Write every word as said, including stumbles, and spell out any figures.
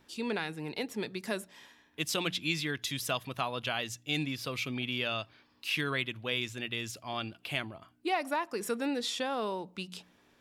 humanizing and intimate because it's so much easier to self-mythologize in these social media curated ways than it is on camera. Yeah, exactly. So then the show became